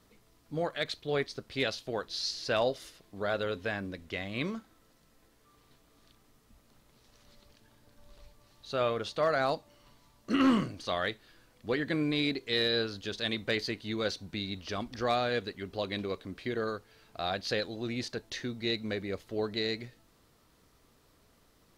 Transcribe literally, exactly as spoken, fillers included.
more exploits the P S four itself rather than the game. So to start out, sorry, what you're going to need is just any basic U S B jump drive that you would plug into a computer. Uh, I'd say at least a two gig, maybe a four gig.